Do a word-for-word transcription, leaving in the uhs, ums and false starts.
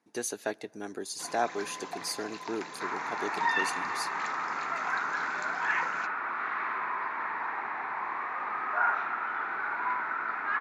Disaffected members established a concerned group for Republican prisoners.